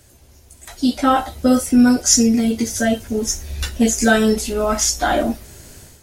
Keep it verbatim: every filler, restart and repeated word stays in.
He taught both monks and lay disciples his Lion's Roar style.